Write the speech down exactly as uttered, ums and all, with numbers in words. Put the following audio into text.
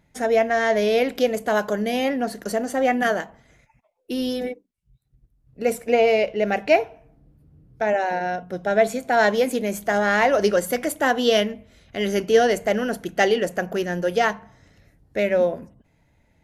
No sabía nada de él, quién estaba con él, no sé, o sea, no sabía nada. Y les, le, le marqué para, pues, para ver si estaba bien, si necesitaba algo. Digo, sé que está bien en el sentido de estar en un hospital y lo están cuidando ya, pero